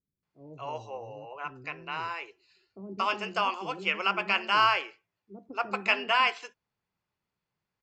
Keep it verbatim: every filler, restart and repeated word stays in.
โอ้โห โอ้โห รั รับบ กั กัน น ได้ ได้ ต ต อ อน น ฉั ฉั น น จ จ อ อง ง เขา เขา ก็ เขี ก็เขีย ย น น ว่า รั รั บบ ป ประ ระ กั กัน น ได้ ได้ ซึ่ง